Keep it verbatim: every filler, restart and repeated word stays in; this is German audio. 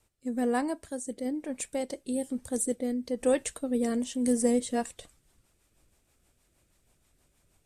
Er war lange Präsident und später Ehrenpräsident der Deutsch-Koreanischen Gesellschaft.